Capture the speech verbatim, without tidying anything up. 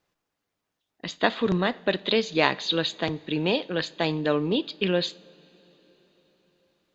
Està format per tres llacs: l'Estany Primer, l'Estany del Mig i l'Estany Segon.